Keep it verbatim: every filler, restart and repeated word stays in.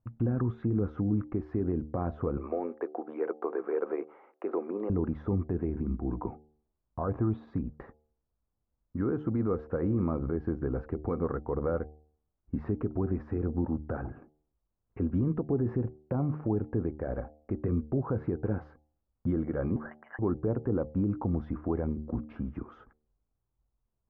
Claro cielo azul que cede el paso al monte cubierto de verde que domina el horizonte de Edimburgo. Arthur's Seat. Yo he subido hasta ahí más veces de las que puedo recordar y sé que puede ser brutal. El viento puede ser tan fuerte de cara que te empuja hacia atrás y el granizo golpearte la piel como si fueran cuchillos.